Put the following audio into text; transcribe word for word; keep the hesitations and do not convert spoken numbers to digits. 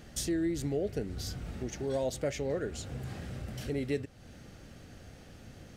Series Moultons, which were all special orders. And he did